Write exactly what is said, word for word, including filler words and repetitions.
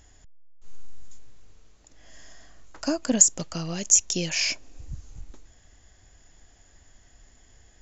как распаковать кеш